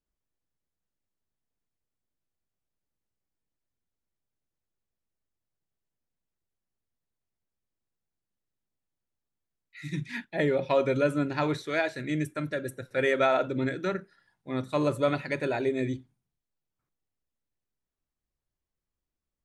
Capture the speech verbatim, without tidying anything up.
ايوه حاضر، لازم نحوش شويه عشان ايه نستمتع بالسفريه بقى على قد ما نقدر، ونتخلص بقى من الحاجات اللي علينا دي.